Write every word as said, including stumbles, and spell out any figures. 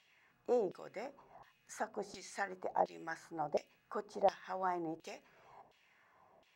英語で作詞されてありますので、こちらハワイにて